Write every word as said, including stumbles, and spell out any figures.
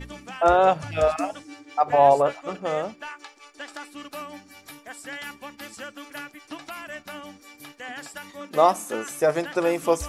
Aham. A bola. Aham. Nossa, se a gente também fosse